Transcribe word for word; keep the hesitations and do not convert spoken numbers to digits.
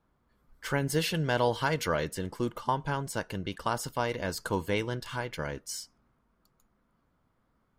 Transition metal hydrides include compounds that can be classified as covalent hydrides.